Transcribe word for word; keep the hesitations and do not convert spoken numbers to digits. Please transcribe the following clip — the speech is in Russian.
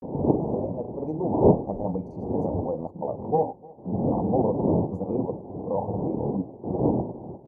Придумал, как обойтись без военных молотков, гидромолотов, взрывов, грохота и пуль.